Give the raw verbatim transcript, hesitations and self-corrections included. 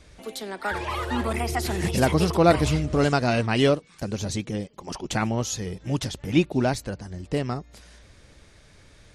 En la cara. El acoso escolar, que es un problema cada vez mayor, tanto es así que, como escuchamos, eh, muchas películas tratan el tema.